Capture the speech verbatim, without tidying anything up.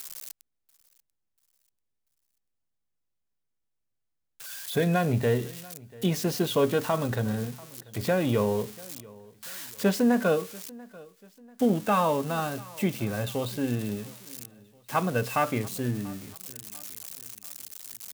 所以那你的意思是说，就他们可能比较有，就是那个步道，那具体来说是他们的差别是